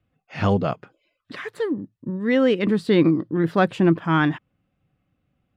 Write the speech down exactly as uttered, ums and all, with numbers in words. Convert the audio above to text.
held up. That's a really interesting reflection upon